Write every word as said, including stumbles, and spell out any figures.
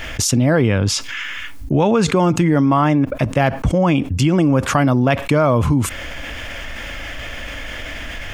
scenarios. What was going through your mind at that point, dealing with trying to let go of who